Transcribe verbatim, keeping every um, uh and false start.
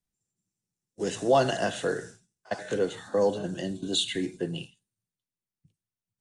With one effort, I could have hurled him into the street beneath.